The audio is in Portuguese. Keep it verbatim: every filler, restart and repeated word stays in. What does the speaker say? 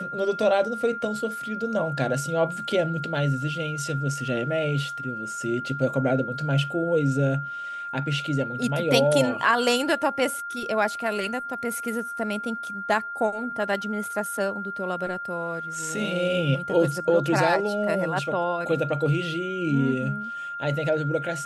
no doutorado não foi tão sofrido, não, cara. Assim, óbvio que é muito mais exigência, você já é mestre, você, tipo, é cobrado muito mais coisa, a pesquisa é muito E tu tem que, maior. além da tua pesquisa, eu acho que além da tua pesquisa, tu também tem que dar conta da administração do teu laboratório. É Sim, muita outros, coisa outros burocrática, alunos, pra- relatório. coisa pra corrigir. Uhum. Aí tem aquela burocracia.